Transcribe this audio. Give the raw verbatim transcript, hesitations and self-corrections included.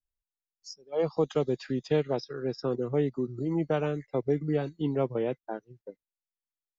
صدای خود را به توییتر و رسانه‌های گروهی میبرند تا بگویند این را باید تغییر داد.